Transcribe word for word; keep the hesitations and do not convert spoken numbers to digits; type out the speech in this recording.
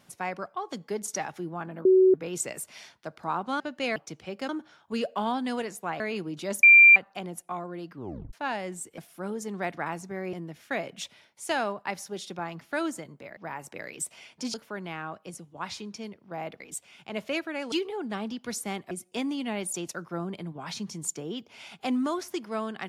fiber, all the good stuff we want on a basis. The problem of a bear to pick them, we all know what it's like. We just and it's already fuzz, a frozen red raspberry in the fridge. So I've switched to buying frozen berry raspberries. To look for now is Washington red berries. And a favorite I love, do you know ninety percent is in the United States are grown in Washington state and mostly grown on